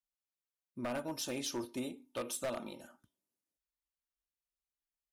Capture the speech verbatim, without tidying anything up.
Van aconseguir sortir tots de la mina.